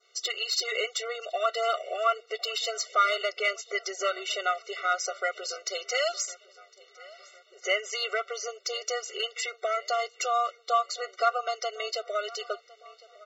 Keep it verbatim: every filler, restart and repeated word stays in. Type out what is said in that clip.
to issue interim order on petitions filed against the dissolution of the House of Representatives. Gen Z representatives in tripartite talks with government and major political